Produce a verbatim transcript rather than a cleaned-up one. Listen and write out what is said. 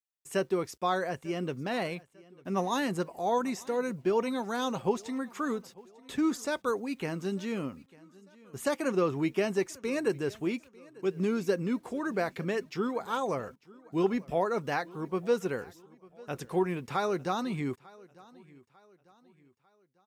set to expire at the end of May, and the Lions have already started building around hosting recruits two separate weekends in June. The second of those weekends expanded this week with news that new quarterback commit Drew Aller will be part of that group of visitors. That's according to Tyler Donahue.